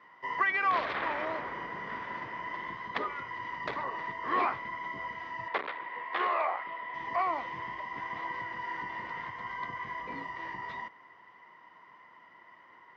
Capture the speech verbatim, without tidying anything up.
Bring it on!